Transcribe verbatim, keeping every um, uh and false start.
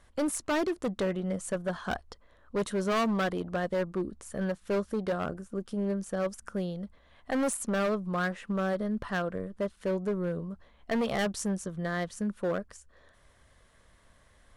In spite of the dirtiness of the hut, which was all muddied by their boots and the filthy dogs licking themselves clean, and the smell of marsh mud and powder that filled the room, and the absence of knives and forks,